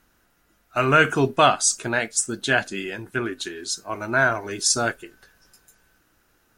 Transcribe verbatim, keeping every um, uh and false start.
A local bus connects the jetty and villages on an hourly circuit.